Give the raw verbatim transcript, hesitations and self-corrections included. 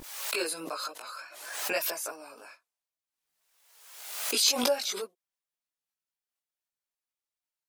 Gözüm baka baka. Nefes ala ala. İçimde açılıp